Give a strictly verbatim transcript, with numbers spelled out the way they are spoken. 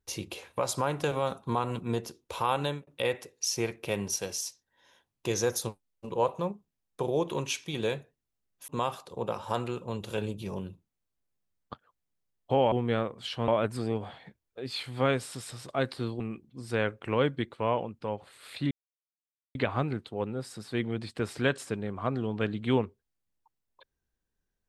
Tick. Was meinte man mit Panem et Circenses? Gesetz und Ordnung, Brot und Spiele, Macht oder Handel und Religion? Oh, wo mir schon, also ich weiß, dass das alte Rom sehr gläubig war und auch viel gehandelt worden ist. Deswegen würde ich das letzte nehmen, Handel und Religion.